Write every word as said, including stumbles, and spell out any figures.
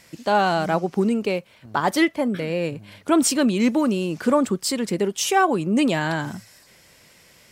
있다라고 보는 게 맞을 텐데 그럼 지금 일본이 그런 조치를 제대로 취하고 있느냐.